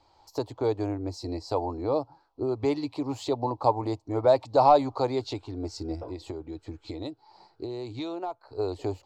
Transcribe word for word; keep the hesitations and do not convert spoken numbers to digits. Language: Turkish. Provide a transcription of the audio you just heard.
statükoya dönülmesini savunuyor. E, belli ki Rusya bunu kabul etmiyor. Belki daha yukarıya çekilmesini e, söylüyor Türkiye'nin. E, yığınak e, söz